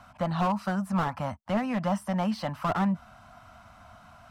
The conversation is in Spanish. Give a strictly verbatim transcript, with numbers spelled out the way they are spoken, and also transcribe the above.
Then Whole Foods Market. They're your destination for un-